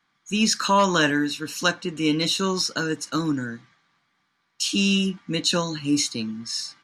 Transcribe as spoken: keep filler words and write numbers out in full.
These call letters reflected the initials of its owner, T. Mitchell Hastings.